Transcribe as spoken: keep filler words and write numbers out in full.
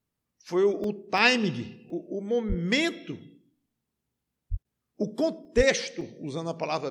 foi o, o timing, o, o momento, o contexto, usando a palavra